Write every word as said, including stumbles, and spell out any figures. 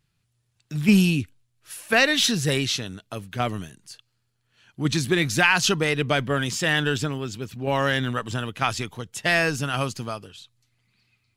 The fetishization of government, which has been exacerbated by Bernie Sanders and Elizabeth Warren and Representative Ocasio-Cortez and a host of others,